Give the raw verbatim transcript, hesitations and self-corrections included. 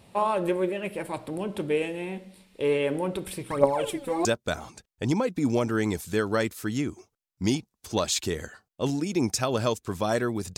Oh, devo dire che ha fatto molto bene, è molto psicologico. Zepbound, and you might be wondering if they're right for you. Meet PlushCare, a leading telehealth provider with